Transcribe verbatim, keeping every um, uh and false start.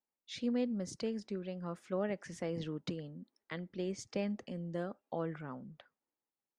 She made mistakes during her floor exercise routine and placed tenth in the all-around.